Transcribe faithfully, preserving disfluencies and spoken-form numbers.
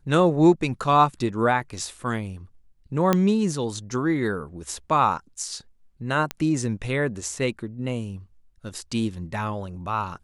No whooping cough did rack his frame, nor measles drear with spots. Not these impaired the sacred name of Stephen Dowling Bott.